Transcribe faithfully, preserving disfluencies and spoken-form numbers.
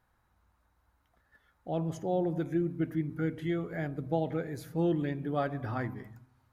Almost all of the route between Poteau and the border is four-lane divided highway.